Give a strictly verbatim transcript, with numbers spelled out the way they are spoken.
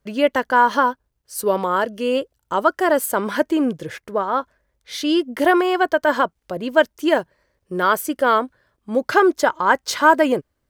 पर्यटकाः स्वमार्गे अवकरसंहतिं दृष्ट्वा शीघ्रमेव ततः परिवर्त्य नासिकां मुखं च आच्छादयन्।